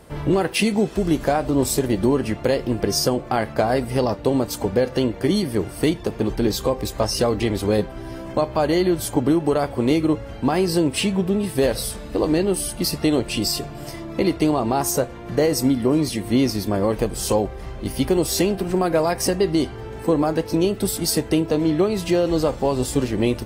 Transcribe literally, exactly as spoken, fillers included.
Um artigo publicado no servidor de pré-impressão Archive relatou uma descoberta incrível feita pelo telescópio espacial James Webb. O aparelho descobriu o buraco negro mais antigo do universo, pelo menos que se tem notícia. Ele tem uma massa dez milhões de vezes maior que a do Sol e fica no centro de uma galáxia bebê, formada quinhentos e setenta milhões de anos após o surgimento